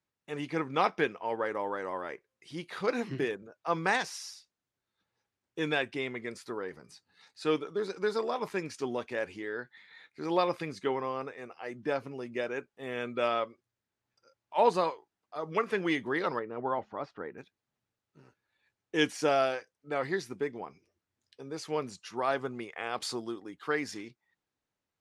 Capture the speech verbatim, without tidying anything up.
And he could have not been all right, all right, all right. He could have been a mess in that game against the Ravens. So th- there's there's a lot of things to look at here. There's a lot of things going on, and I definitely get it. And um, also, uh, one thing we agree on right now, we're all frustrated. It's uh, now here's the big one, and this one's driving me absolutely crazy.